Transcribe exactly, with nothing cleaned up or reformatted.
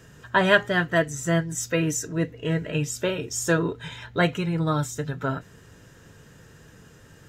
I have to have that Zen space within a space. So like getting lost in a book.